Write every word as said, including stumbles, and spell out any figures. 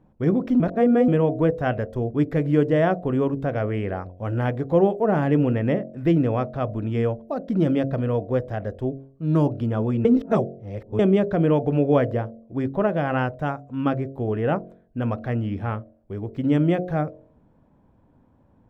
Wĩgũkinya makaima mĩrongo ĩtandatũ wĩikagio nja ya kũrĩa ũrutaga wĩra. Ona angĩkorwo ũrarĩ mũnene thĩinĩ wa kambuni ĩyo, wakinyia mĩaka mĩrongo ĩtandatũ no nginya wĩine. Wakinyia mĩaka mĩrongo mũgwanja wĩkoraga arata magĩkũrĩra na makanyiha. Wĩgũkinyia mĩaka